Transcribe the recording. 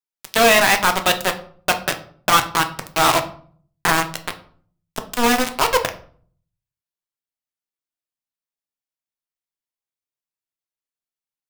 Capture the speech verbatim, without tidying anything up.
Joy and I have a bunch of stuff that's gone on as well. And hopefully we'll stop it.